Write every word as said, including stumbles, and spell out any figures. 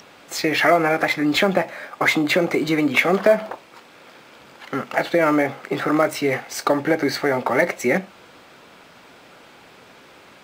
Trzy szalone lata siedemdziesiąte, osiemdziesiąte i dziewięćdziesiąte. A tutaj mamy informację: skompletuj swoją kolekcję.